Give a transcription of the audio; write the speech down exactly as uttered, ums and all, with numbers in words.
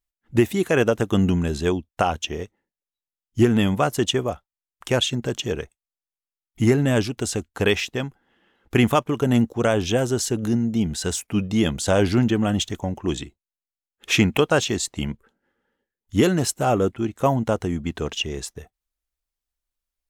De fiecare dată când Dumnezeu tace, El ne învață ceva, chiar și în tăcere. El ne ajută să creștem prin faptul că ne încurajează să gândim, să studiem, să ajungem la niște concluzii. Și în tot acest timp, El ne stă alături ca un tată iubitor ce este.